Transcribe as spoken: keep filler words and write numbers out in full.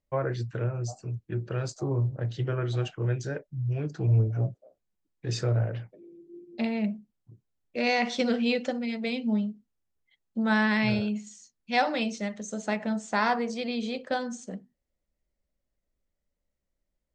hora de trânsito. E o trânsito aqui em Belo Horizonte, pelo menos, é muito ruim, viu? Esse horário. É, é aqui no Rio também é bem ruim. É, Mas realmente, né? A pessoa sai cansada e dirigir cansa.